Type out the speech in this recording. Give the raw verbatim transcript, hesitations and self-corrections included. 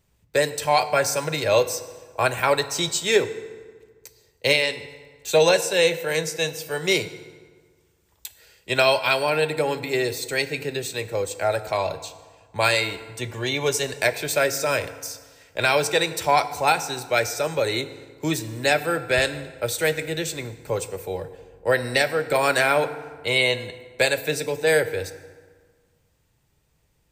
been taught by somebody else on how to teach you. And so let's say, for instance, for me, you know, I wanted to go and be a strength and conditioning coach out of college. My degree was in exercise science, and I was getting taught classes by somebody who's never been a strength and conditioning coach before, or never gone out and been a physical therapist.